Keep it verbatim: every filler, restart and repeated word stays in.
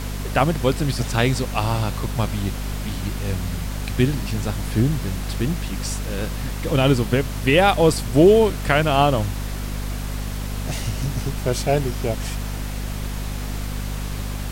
damit wollte es nämlich so zeigen, so, ah, guck mal, wie, wie ähm, gebildet ich in Sachen Film bin, Twin Peaks. Äh, und alle so, wer, wer aus wo, keine Ahnung. Wahrscheinlich, ja.